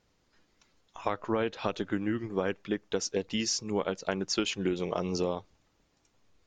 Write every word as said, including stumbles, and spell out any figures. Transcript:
Arkwright hatte genügend Weitblick, dass er dies nur als eine Zwischenlösung ansah.